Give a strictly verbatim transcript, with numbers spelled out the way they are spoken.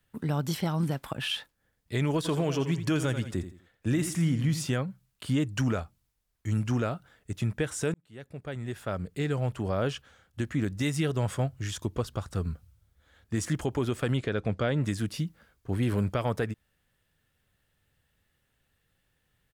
leurs différentes approches. Et nous recevons aujourd'hui deux invités. Leslie Lucien, qui est doula. Une doula est une personne qui accompagne les femmes et leur entourage depuis le désir d'enfant jusqu'au postpartum. Leslie propose aux familles qu'elle accompagne des outils pour vivre une parentalité